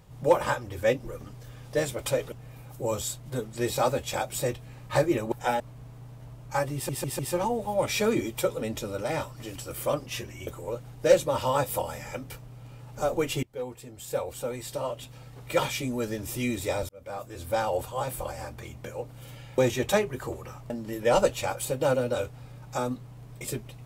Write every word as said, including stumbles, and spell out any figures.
What happened event room, there's my tape, was the, this other chap said, have you know, uh, and he said, he said, oh, I'll show you. He took them into the lounge, into the front chili, you call it. There's my hi-fi amp, uh, which he built himself. So he starts gushing with enthusiasm about this Valve hi-fi amp he'd built. Where's your tape recorder? And the, the other chap said, no, no, no. Um, he said,